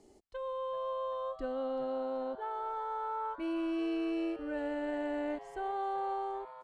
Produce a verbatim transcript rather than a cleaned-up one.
Do, do, la, mi, re, sol.